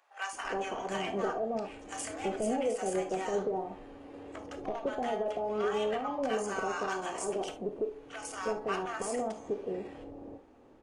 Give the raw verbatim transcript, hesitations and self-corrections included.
perasaan yang enggak enak, hasilnya bisa-bisa saja. Tapi pengobatan mulai memang terasa agak sedikit rasa panas gitu.